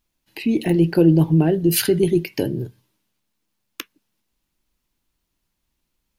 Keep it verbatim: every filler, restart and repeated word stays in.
Puis à l'École normale de Fredericton.